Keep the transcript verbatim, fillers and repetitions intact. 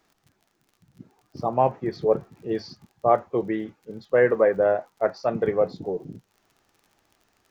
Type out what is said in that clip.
Some of his work is thought to be inspired by the Hudson River School.